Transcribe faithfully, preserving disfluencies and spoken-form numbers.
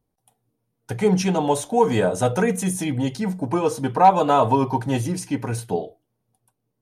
Таким чином, Московія за тридцять срібняків купила собі право на великокнязівський престол.